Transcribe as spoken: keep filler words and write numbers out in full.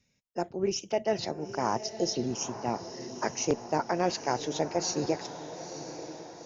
La publicitat dels advocats és lícita, excepte en els casos en què sigui explícita.